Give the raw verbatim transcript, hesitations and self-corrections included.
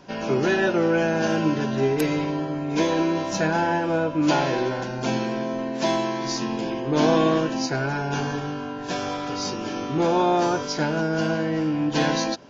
forever and a day in the time of my life. Just need more time, just need more time, just